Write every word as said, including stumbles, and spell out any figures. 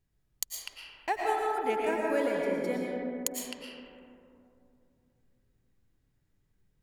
Eƒe mo ɖeka koe le dzedzem.